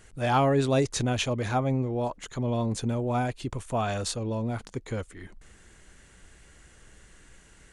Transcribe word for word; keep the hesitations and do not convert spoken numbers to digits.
The hour is late, and I shall be having the watch come along to know why I keep a fire so long after the curfew.